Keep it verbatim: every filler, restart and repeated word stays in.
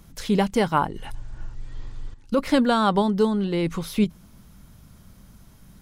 trilatérale. Le Kremlin abandonne les poursuites